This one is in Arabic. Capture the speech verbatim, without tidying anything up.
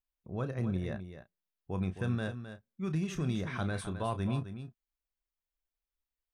والعلمية. ومن ثم يدهشني حماس البعض منك